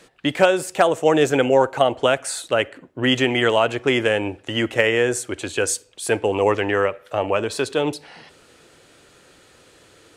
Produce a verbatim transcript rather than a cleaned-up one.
Because California is in a more complex like region meteorologically than the U K is, which is just simple Northern Europe um, weather systems,